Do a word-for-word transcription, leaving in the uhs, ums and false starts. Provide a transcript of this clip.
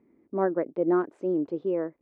Margaret did not seem to hear.